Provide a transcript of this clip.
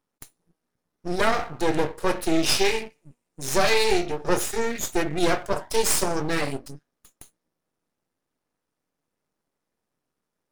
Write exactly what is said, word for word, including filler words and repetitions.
las de le protéger, Zayd refuse de lui apporter son aide.